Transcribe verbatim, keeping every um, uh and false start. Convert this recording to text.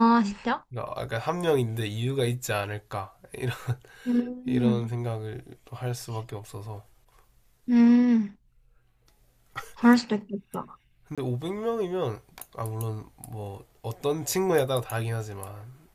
아, 진짜? 그러니까 한 명인데 이유가 있지 않을까 이런 이런 음, 생각을 또 할 수밖에 없어서. 음, 그럴 수도 있겠다. 근데 오백 명이면 아 물론 뭐 어떤 친구에 따라 다르긴 하지만